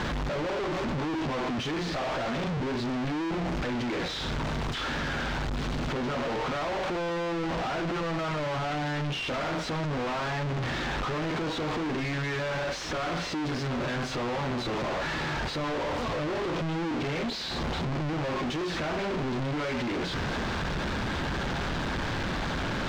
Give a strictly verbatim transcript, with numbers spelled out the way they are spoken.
A lot of group mortgages are coming with new ideas. For example, Crowdflow, Albion Online, Shards Online, Chronicles of Illyria, Star Citizen, and so on and so forth. So a lot of new games, new mortgages coming with new ideas.